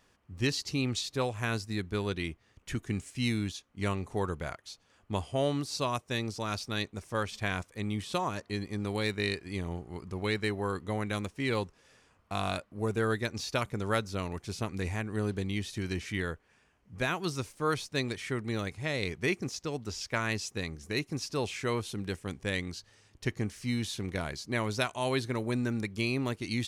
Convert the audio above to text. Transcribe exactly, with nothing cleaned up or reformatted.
this team still has the ability to confuse young quarterbacks. Mahomes saw things last night in the first half, and you saw it in, in the way they, you know, the way they were going down the field, uh, where they were getting stuck in the red zone, which is something they hadn't really been used to this year. That was the first thing that showed me, like, hey, they can still disguise things. They can still show some different things to confuse some guys. Now, is that always going to win them the game like it used